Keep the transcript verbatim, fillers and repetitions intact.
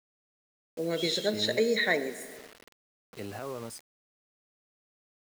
وما بيشغلش ال... أي حيز. الهوا مثلا